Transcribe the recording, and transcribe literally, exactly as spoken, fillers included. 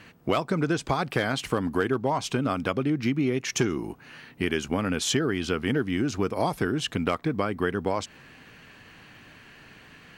Welcome to this podcast from Greater Boston on W G B H two. It is one in a series of interviews with authors conducted by Greater Boston.